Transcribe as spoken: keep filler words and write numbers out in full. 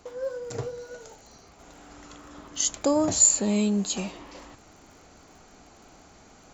что с энди